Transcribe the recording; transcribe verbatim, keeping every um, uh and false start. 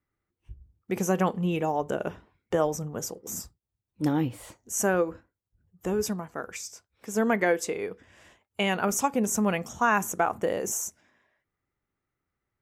because I don't need all the bells and whistles. Nice. So those are my first, because they're my go-to. And I was talking to someone in class about this.